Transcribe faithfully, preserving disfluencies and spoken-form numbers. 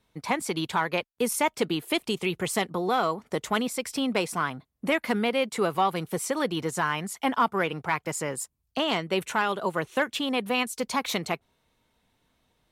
intensity target is set to be fifty-three percent below the twenty sixteen baseline. They're committed to evolving facility designs and operating practices, and they've trialed over thirteen advanced detection techniques